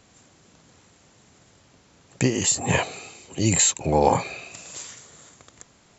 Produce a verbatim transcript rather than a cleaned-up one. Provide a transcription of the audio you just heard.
песня икс о